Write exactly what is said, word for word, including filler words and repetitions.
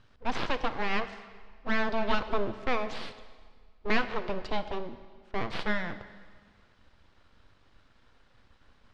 The second laugh, while you got them first, might have been taken for a sob.